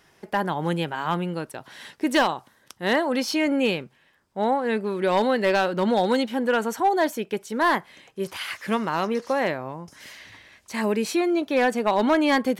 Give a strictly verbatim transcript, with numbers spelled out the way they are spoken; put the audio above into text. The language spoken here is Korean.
했다는 어머니의 마음인 거죠. 그죠? 에? 우리 시은님. 어, 그리고 우리 어머니, 내가 너무 어머니 편들어서 서운할 수 있겠지만, 이게 다 그런 마음일 거예요. 자, 우리 시은님께요. 제가 어머니한테